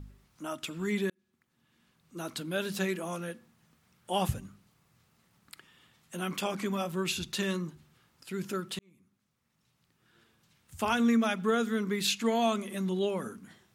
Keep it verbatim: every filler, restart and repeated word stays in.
not to read it, not to meditate on it often. And I'm talking about verses ten through thirteen. Finally, my brethren, be strong in the Lord